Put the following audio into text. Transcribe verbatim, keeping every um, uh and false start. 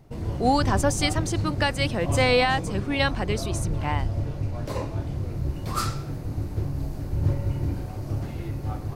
오후 다섯 시 삼십 분까지 결제해야 재훈련 받을 수 있습니다.